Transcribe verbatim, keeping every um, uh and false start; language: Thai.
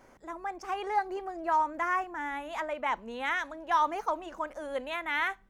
แล้วมันใช่เรื่องที่มึงยอมได้ไหมอะไรแบบนี้มึงยอมให้เขามีคนอื่นเนี่ยนะ